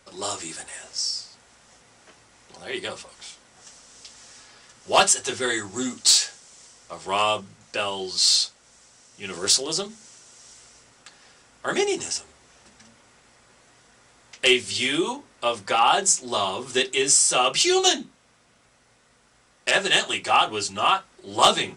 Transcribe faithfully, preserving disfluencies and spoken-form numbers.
but love even is. Well, there you go, folks. What's at the very root of Rob Bell's universalism? Arminianism. A view of God's love that is subhuman. Evidently, God was not loving